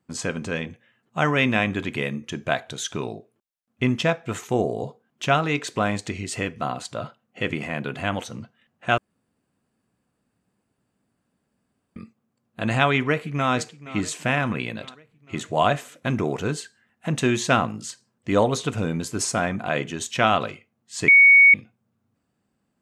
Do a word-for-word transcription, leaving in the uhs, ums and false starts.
seventeen, I renamed it again to Back to School. In Chapter four, Charlie explains to his headmaster, Heavy-Handed Hamilton, how and how he recognised his family in it, his wife and daughters, and two sons, the oldest of whom is the same age as Charlie, sixteen.